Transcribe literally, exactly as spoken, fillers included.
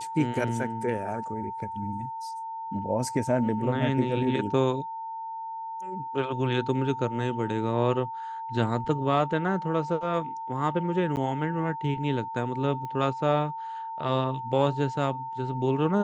भी कर सकते हम्म। हैं यार, कोई दिक्कत नहीं है। बॉस के साथ नहीं नहीं, डिप्लोमेटिकली ये डील। तो बिल्कुल, ये तो मुझे करना ही पड़ेगा। और जहां तक बात है ना, थोड़ा सा वहां पे मुझे इन्वायरमेंट थोड़ा ठीक नहीं लगता है, मतलब थोड़ा सा बॉस जैसा आप जैसे बोल रहे हो ना,